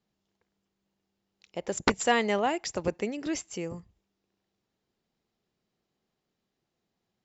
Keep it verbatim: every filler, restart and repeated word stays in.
это специальный лайк чтобы ты не грустил